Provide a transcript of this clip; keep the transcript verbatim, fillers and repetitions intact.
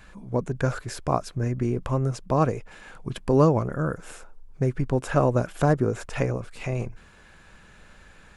what the dusky spots may be upon this body, which below on earth make people tell that fabulous tale of Cain.